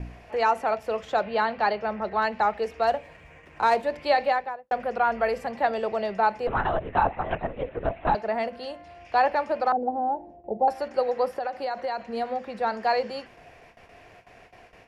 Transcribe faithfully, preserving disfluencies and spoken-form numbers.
यातायात सड़क सुरक्षा अभियान कार्यक्रम भगवान टॉकीज पर आयोजित किया गया। कार्यक्रम के दौरान बड़ी संख्या में लोगों ने भारतीय मानवाधिकार संगठन की सदस्यता ग्रहण की। कार्यक्रम के दौरान वहां उपस्थित लोगों को सड़क यातायात नियमों की जानकारी दी।